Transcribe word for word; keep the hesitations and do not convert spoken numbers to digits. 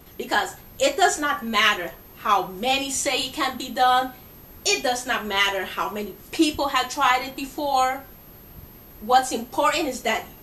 Because it does not matter how many say it can be done. It does not matter how many people have tried it before. What's important is that